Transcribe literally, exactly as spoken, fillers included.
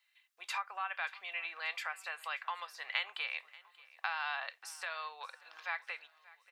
we talk a lot about community land trust as like almost an end game. Uh, so the fact that